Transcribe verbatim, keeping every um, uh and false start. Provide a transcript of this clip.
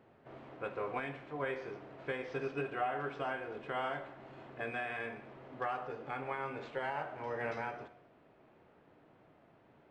But the winch faces, faces the driver's side of the truck, and then brought the unwound the strap, and we're going to mount the